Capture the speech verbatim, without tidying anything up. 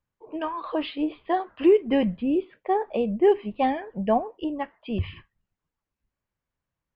On enregistre plus de disques et devient donc inactif.